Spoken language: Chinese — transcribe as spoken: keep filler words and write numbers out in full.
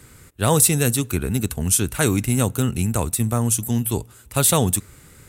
然后现在就给了那个同事，他有一天要跟领导进办公室工作，他上午就